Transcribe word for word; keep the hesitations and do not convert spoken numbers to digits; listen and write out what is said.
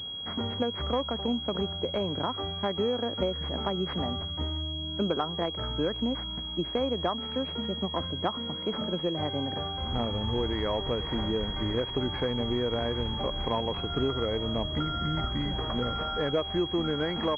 sluit Stro-Kartonfabriek De Eendracht haar deuren wegens een faillissement. Een belangrijke gebeurtenis die vele Damsters zich nog als de dag van gisteren zullen herinneren. Nou, dan hoorde je altijd die, uh, die heftrucks heen en weer rijden, vooral als ze terugreden, dan piep, piep, piep. Ja. En dat viel toen in één klap.